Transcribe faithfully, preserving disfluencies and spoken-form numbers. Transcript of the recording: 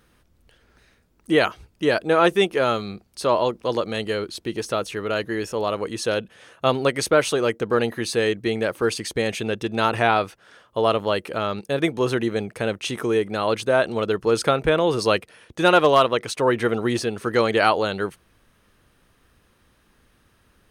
Yeah. Yeah, no, I think, um, so I'll I'll let Mango speak his thoughts here, but I agree with a lot of what you said. Um, like, especially, like, the Burning Crusade being that first expansion that did not have a lot of, like, um, and I think Blizzard even kind of cheekily acknowledged that in one of their BlizzCon panels, is, like, did not have a lot of, like, a story-driven reason for going to Outlander.